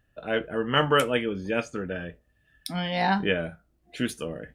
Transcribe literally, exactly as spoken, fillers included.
I, I remember it like it was yesterday. Oh, yeah? Yeah. True story.